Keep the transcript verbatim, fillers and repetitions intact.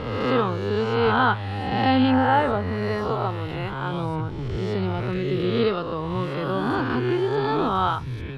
ろんまあタイミングがあれば全然そうかもねあの一緒にまとめてできればと思うけどまあ確実なのは